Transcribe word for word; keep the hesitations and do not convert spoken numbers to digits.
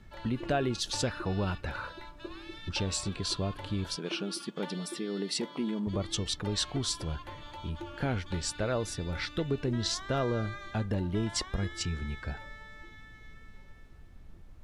плетались в захватах. Участники схватки в совершенстве продемонстрировали все приемы борцовского искусства, и каждый старался во что бы то ни стало одолеть противника.